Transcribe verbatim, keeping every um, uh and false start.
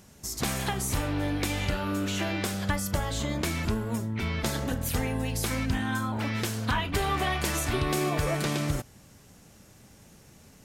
I swim in the ocean, I splash in the pool, but three weeks from now